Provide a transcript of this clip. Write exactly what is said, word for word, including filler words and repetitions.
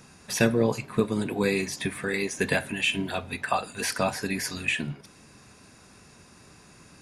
There are several equivalent ways to phrase the definition of viscosity solutions.